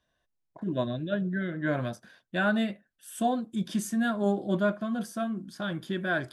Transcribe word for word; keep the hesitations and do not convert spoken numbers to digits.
Kullanan da gö- görmez. Yani son ikisine o odaklanırsam sanki belki